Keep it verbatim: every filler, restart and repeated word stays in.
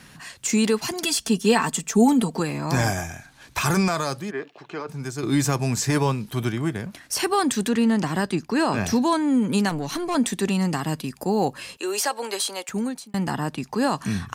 주의를 환기시키기에 아주 좋은 도구예요. 네. 다른 나라도 이래? 국회 같은 데서 의사봉 세 번 두드리고 이래요? 세 번 두드리는 나라도 있고요. 네. 두 번이나 뭐 한 번 두드리는 나라도 있고 의사봉 대신에 종을 치는 나라도 있고요. 음.